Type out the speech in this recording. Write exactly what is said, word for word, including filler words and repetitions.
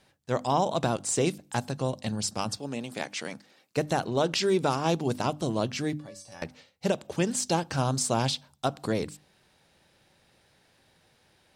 They're all about safe, ethical, and responsible manufacturing. Get that luxury vibe without the luxury price tag. Hit up quince.com slash upgrade.